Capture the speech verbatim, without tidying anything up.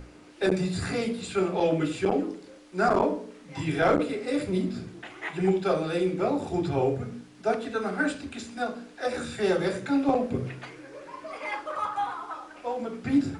En die scheetjes van ome John, nou, die ruik je echt niet. Je moet alleen wel goed hopen dat je dan hartstikke snel echt ver weg kan lopen. Ome Piet,